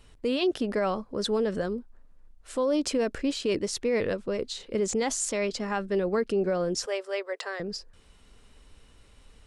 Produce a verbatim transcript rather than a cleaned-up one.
The Yankee girl was one of them, fully to appreciate the spirit of which it is necessary to have been a working girl in slave labor times.